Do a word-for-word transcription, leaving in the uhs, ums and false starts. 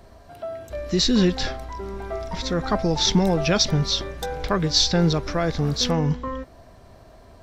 This is it. After a couple of small adjustments, the target stands upright on its own.